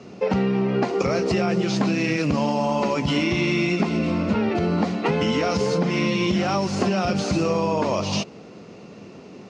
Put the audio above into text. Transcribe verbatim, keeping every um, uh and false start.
Протянешь ты ноги, я смеялся все.